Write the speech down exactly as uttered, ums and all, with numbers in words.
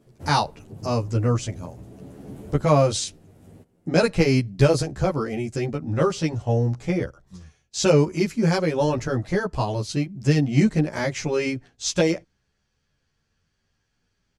out of the nursing home, because Medicaid doesn't cover anything but nursing home care. So if you have a long-term care policy, then you can actually stay